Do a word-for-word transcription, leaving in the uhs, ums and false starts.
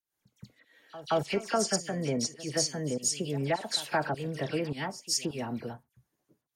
El fet que els ascendents i descendents siguin llargs fa que l'interlineat sigui ample.